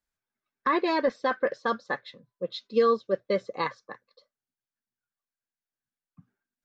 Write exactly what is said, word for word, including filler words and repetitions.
I'd add a separate subsection which deals with this aspect.